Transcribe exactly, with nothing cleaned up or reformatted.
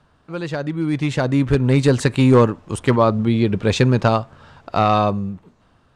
पहले शादी भी हुई थी, शादी फिर नहीं चल सकी और उसके बाद भी ये डिप्रेशन में था।